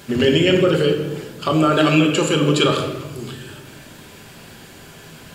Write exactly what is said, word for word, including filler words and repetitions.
mais ni ngeen ko defee xam naa ne am na cofeel bu ci rax